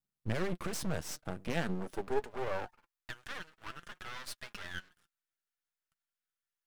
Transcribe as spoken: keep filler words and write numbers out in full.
Merry Christmas, again with a good will. And then one of the girls began,